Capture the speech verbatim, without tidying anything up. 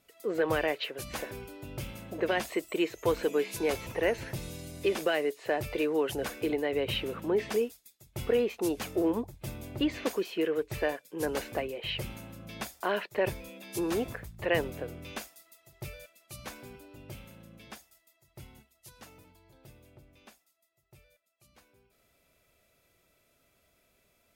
заморачиваться. двадцать три способа снять стресс, избавиться от тревожных или навязчивых мыслей, прояснить ум и сфокусироваться на настоящем. Автор Ник Трентон.